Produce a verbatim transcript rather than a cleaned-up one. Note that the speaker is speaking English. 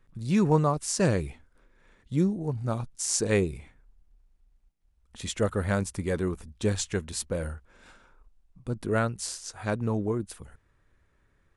You will not say. You will not say. She struck her hands together with a gesture of despair, but Durrance had no words for her.